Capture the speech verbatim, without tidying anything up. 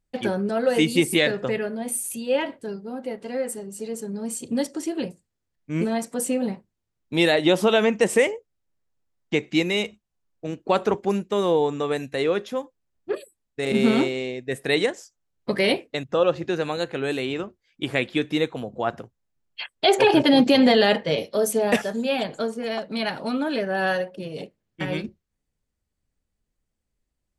cierto, no lo he Sí, sí, es visto, cierto. pero no es cierto. ¿Cómo te atreves a decir eso? No es, ci- no es posible. Mm, No es posible. Mira, yo solamente sé que tiene un cuatro punto noventa y ocho Ujú. de, de estrellas Ok. en todos los sitios de manga que lo he leído y Haikyuu tiene como cuatro Es que o la tres gente no punto entiende el arte, o sea, también, o sea, mira, uno le da que Ujú. hay